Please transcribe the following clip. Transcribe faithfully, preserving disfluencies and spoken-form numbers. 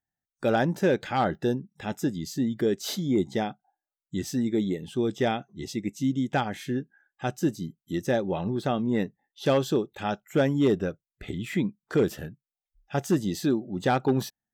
格兰特·卡尔登他自己是一个企业家，也是一个演说家，也是一个激励大师，他自己也在网络上面销售他专业的培训课程，他自己是五家公司